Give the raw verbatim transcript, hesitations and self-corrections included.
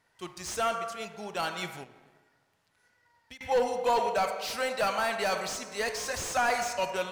to discern between good and evil. People who God would have trained their mind, they have received the exercise of the